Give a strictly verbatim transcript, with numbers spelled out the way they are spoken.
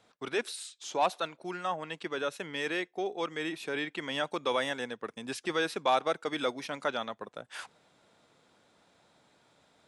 गुरुदेव, स्वास्थ्य अनुकूल ना होने की वजह से मेरे को और मेरी शरीर की मैया को दवाइयां लेने पड़ती हैं, जिसकी वजह से बार बार कभी लघु शंका जाना पड़ता है।